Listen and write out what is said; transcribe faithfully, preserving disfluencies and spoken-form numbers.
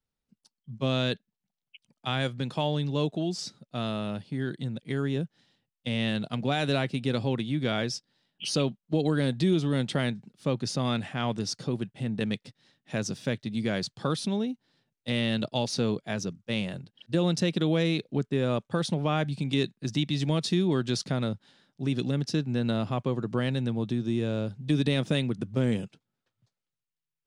but I have been calling locals uh, here in the area, and I'm glad that I could get a hold of you guys. So what we're going to do is we're going to try and focus on how this COVID pandemic has affected you guys personally and also as a band. Dylan, take it away with the uh, personal vibe. You can get as deep as you want to, or just kind of leave it limited, and then uh, hop over to Brandon. Then we'll do the uh, do the damn thing with the band.